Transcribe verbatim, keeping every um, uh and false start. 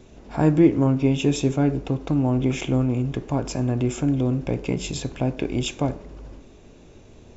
hybrid mortgages divide the total mortgage loan into parts and A different loan package is applied to each part